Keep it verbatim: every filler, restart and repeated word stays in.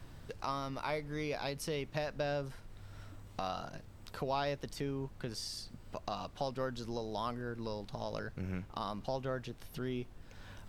Um, I agree. I'd say Pat Bev, uh, Kawhi at the two, because uh, Paul George is a little longer, a little taller. Mm-hmm. Um, Paul George at the three.